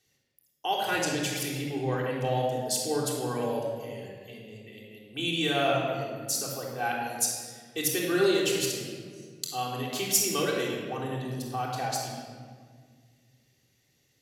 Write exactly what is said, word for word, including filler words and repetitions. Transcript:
all kinds of interesting people who are involved in the sports world and in, in, in media and stuff like that. And it's, it's been really interesting. Um, and it keeps me motivated, wanting to do this podcast.